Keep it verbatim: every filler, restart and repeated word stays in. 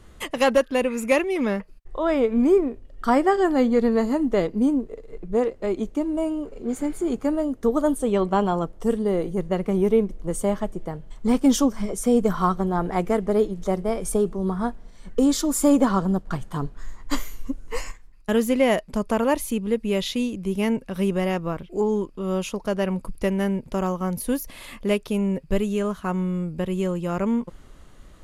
Гадәтләре үзгәрмиме? Ой, мин кайда гына йөрмәһәм дә, мин бер ике мең нисәнче ике мең тугызынчы елдан алып төрле йөрдәргә йөрим бит, сәяхәт итәм. Ләкин шул сәйде һагынам. Әгәр берәй илләрдә сәй булмаһа, эй шул сәйде һагынып кайтам. Розилия, татарлар сибелеп яши дигән гыйбарә бар. Ул шул кадәр күптәннән таралган сүз, ләкин бер ел һәм бер ел ярым